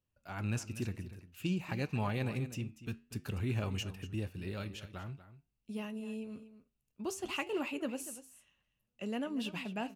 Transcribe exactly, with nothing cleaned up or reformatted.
عن ناس كتيرة جدا. في حاجات معينة انت بتكرهيها او مش بتحبيها في الاي اي بشكل عام؟ يعني بص، الحاجة الوحيدة بس اللي انا مش بحبها